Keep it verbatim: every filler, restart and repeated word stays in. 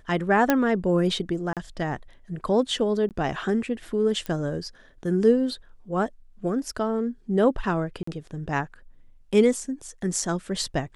I'd rather my boy should be laughed at and cold-shouldered by a hundred foolish fellows than lose what, once gone, no power can give them back, innocence and self-respect.